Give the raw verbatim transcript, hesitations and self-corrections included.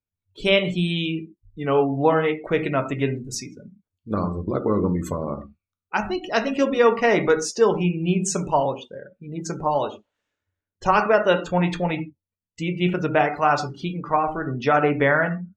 can he, you know, learn it quick enough to get into the season? No, Blackwell's going to be fine. I think I think he'll be okay, but still, he needs some polish there. He needs some polish. Talk about the twenty twenty defensive back class with Keaton Crawford and Jahdae Barron.